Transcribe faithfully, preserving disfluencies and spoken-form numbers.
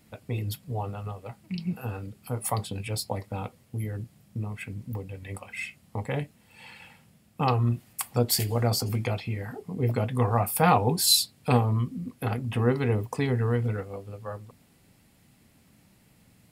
that means one another. Mm-hmm. And a function is just like that weird notion would in English. Okay? Um, let's see, what else have we got here? We've got graphaus, um, uh, derivative, clear derivative of the verb